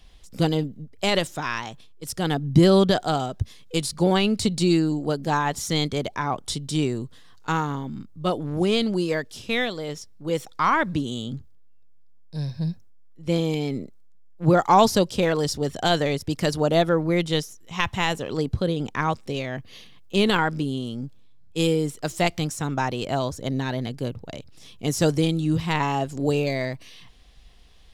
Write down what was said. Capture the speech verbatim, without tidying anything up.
It's going to edify. It's going to build up. It's going to do what God sent it out to do. Um, but when we are careless with our being, mm-hmm. then we're also careless with others, because whatever we're just haphazardly putting out there in our being is affecting somebody else, and not in a good way. And so then you have where